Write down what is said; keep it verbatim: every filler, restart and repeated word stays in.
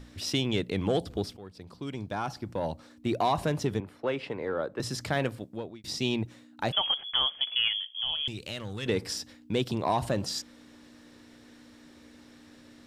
seeing it in multiple sports, including basketball, the offensive inflation era. This is kind of what we've seen. I the analytics making offense